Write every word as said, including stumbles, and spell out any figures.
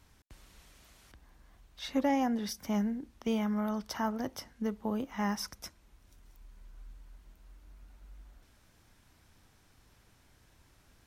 "Should I understand the Emerald Tablet?" the boy asked.